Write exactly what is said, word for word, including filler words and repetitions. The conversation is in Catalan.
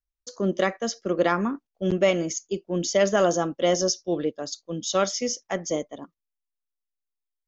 contractes programa, convenis i concerts de les empreses públiques, consorcis, etcètera.